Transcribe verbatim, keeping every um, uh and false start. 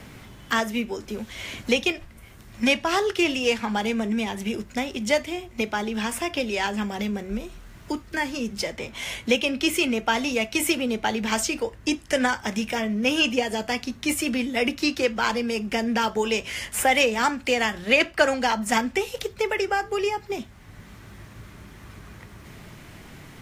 आज भी बोलती हूँ। लेकिन नेपाल के लिए हमारे मन में आज भी उतना ही इज्जत है, नेपाली भाषा के लिए आज हमारे मन में उतना ही इज्जत है। लेकिन किसी नेपाली या किसी भी नेपाली भाषी को इतना अधिकार नहीं दिया जाता कि किसी भी लड़की के बारे में गंदा बोले, सरेआम तेरा रेप करूंगा। आप जानते हैं कितनी बड़ी बात बोली आपने?